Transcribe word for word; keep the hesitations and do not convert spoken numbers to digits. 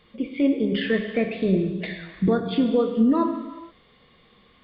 Medicine interested him, but he was not